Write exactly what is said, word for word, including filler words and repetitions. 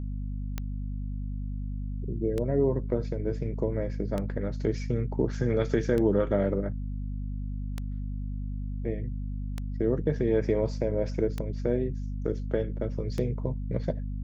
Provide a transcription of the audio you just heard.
Llevo una agrupación de cinco meses, aunque no estoy cinco, no estoy seguro, la verdad. Sí, sí, porque si decimos semestres son seis, pues penta son cinco, no sé.